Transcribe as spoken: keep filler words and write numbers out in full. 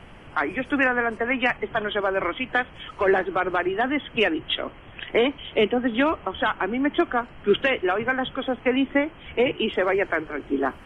Ah, yo estuviera delante de ella, esta no se va de rositas con las barbaridades que ha dicho. ¿Eh? Entonces yo, o sea, a mí me choca que usted la oiga las cosas que dice, ¿eh? Y se vaya tan tranquila.